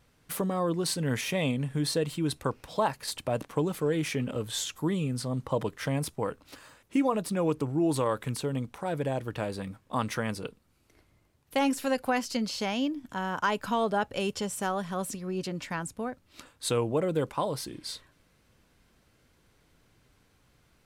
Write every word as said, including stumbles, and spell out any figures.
From our listener Shane, who said he was perplexed by the proliferation of screens on public transport. He wanted to know what the rules are concerning private advertising on transit. Thanks for the question, Shane. Uh, I called up H S L Helsinki Region Transport. So what are their policies?